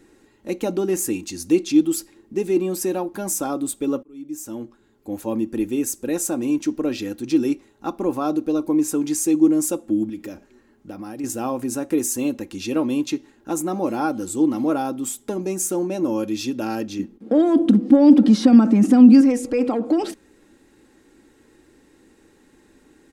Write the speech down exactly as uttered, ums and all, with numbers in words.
é que adolescentes detidos deveriam ser alcançados pela proibição, conforme prevê expressamente o projeto de lei aprovado pela Comissão de Segurança Pública. Damares Alves acrescenta que, geralmente, as namoradas ou namorados também são menores de idade. Outro ponto que chama a atenção diz respeito ao